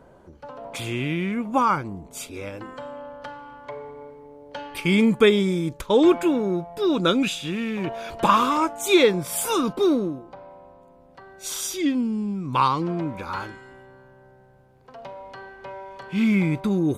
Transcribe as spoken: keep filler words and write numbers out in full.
值万钱。停杯投箸不能食，拔剑四顾心茫然。欲渡